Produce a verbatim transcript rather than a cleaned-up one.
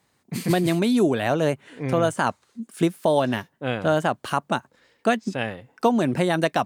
มันยังไม่อยู่แล้วเลยโทรศัพท์ฟลิปโฟนอ่ะโทรศัพท์พับอ่ะก็ก็เหมือนพยายามจะกลับ